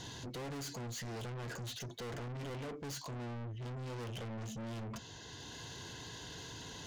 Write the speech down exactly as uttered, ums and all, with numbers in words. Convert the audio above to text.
autores consideran al constructor Ramiro López como un genio del Renacimiento.